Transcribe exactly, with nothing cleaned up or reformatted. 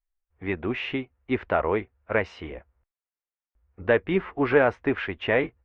Ведущий и второй, Россия. Допив уже остывший чай,